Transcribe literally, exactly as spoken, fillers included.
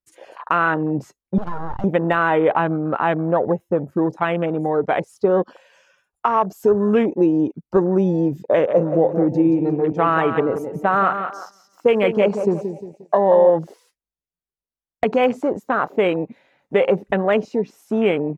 And yeah, even now I'm I'm not with them full time anymore, but I still absolutely believe in what they're doing and their drive. And it's that thing, I guess, is of I guess it's that thing that if unless you're seeing